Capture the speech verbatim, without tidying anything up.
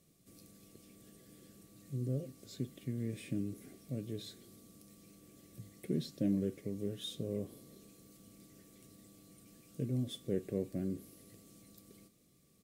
In that situation, I just twist them a little bit so they don't split open.